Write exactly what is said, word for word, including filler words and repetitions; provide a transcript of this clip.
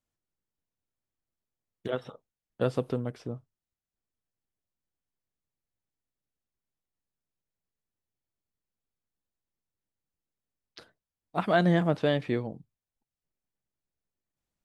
يا س... يا سبت الماكس ده. احمد، انا احمد فاهم فيهم.